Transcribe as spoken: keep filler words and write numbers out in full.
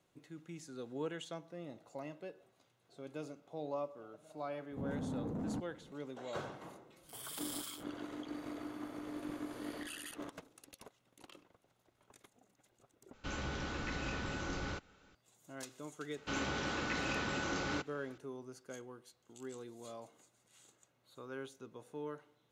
two pieces of wood or something and clamp it so it doesn't pull up or fly everywhere. So this works really well. Alright, don't forget the deburring tool. This guy works really well. So there's the before.